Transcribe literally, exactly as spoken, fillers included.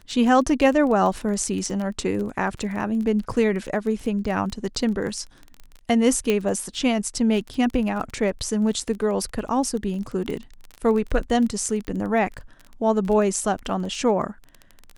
She held together well for a season or two after having been cleared of everything down to the timbers, and this gave us the chance to make camping-out trips in which the girls could also be included, for we put them to sleep in the wreck, while the boys slept on the shore.